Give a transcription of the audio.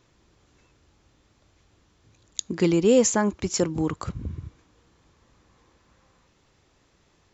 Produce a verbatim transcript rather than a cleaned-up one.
галерея санкт петербург